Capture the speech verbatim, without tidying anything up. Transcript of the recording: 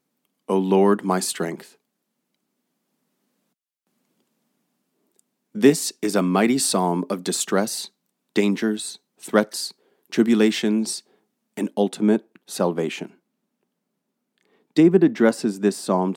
O Lord, my strength. This is a mighty psalm of distress, dangers, threats, tribulations, and ultimate salvation. David addresses this psalm